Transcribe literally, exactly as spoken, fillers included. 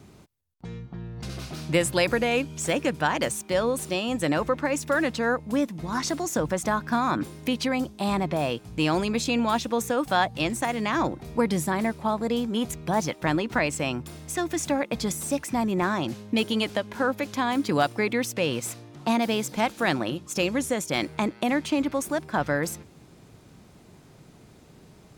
This Labor Day, say goodbye to spills, stains, and overpriced furniture with washable sofas dot com, featuring Anabay, the only machine washable sofa inside and out, where designer quality meets budget-friendly pricing. Sofas start at just six ninety-nine, making it the perfect time to upgrade your space. Anabay's pet-friendly, stain-resistant, and interchangeable slip covers